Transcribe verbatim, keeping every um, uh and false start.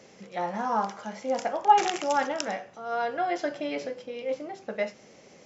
ya lah of course he was like oh why don't you want then I'm like uh no it's okay it's okay as in that's the best